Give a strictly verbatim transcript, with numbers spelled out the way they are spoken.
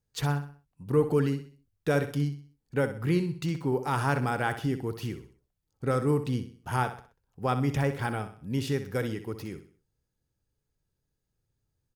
छा, broccoli, Turkey र green टीको आहारमा राखिएको थियो र रोटी, भात वा मिठाई खान निषेध गरिएको थियो।